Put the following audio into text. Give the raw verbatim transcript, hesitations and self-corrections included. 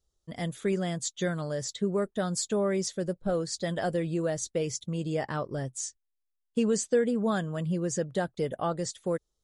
and freelance journalist who worked on stories for the Post and other U S-based media outlets. He was thirty-one when he was abducted August fourteenth.